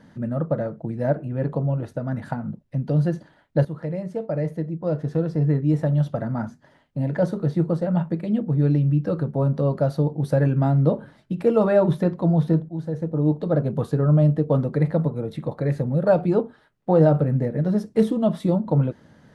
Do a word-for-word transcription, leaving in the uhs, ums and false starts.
menor para cuidar y ver cómo lo está manejando. Entonces, la sugerencia para este tipo de accesorios es de diez años para más. En el caso que su hijo sea más pequeño, pues yo le invito a que pueda en todo caso usar el mando y que lo vea usted cómo usted usa ese producto para que posteriormente, cuando crezca, porque los chicos crecen muy rápido, pueda aprender. Entonces, es una opción, como le